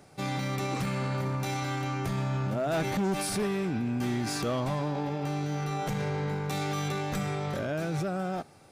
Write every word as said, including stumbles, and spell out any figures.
I could sing these songs as I